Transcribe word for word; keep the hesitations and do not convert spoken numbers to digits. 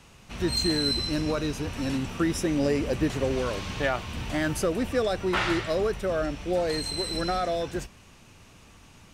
in what is an increasingly a digital world. Yeah. And so we feel like we, we owe it to our employees. We're not all just